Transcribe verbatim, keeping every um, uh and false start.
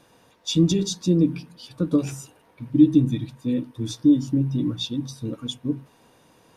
Шинжээчдийн нэг Хятад улс гибридийн зэрэгцээ түлшний элементийн машинд сонирхож буй.